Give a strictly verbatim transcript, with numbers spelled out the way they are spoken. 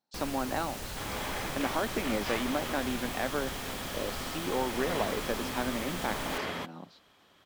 someone else. And the hard thing is that you might not even ever uh, see or realize that it's having an impact on someone else.